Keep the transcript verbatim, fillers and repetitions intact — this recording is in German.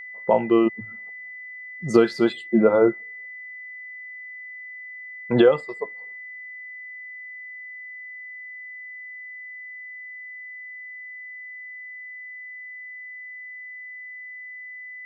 Bumble, solche, solche Spiele halt. Ja, ist das auch.